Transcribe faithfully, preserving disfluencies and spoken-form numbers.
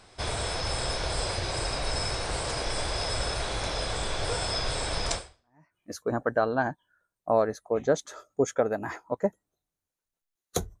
इसको यहाँ पर डालना है और इसको जस्ट पुश कर देना है। ओके,